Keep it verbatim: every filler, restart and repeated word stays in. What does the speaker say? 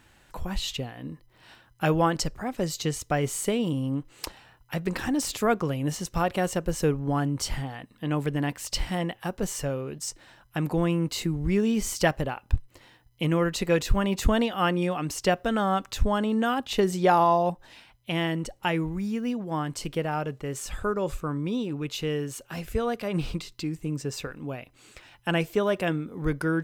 question. I want to preface just by saying I've been kind of struggling. This is podcast episode one ten, and over the next ten episodes, I'm going to really step it up. In order to go twenty twenty on you, I'm stepping up twenty notches, y'all. And I really want to get out of this hurdle for me, which is I feel like I need to do things a certain way. And I feel like I'm regurgitating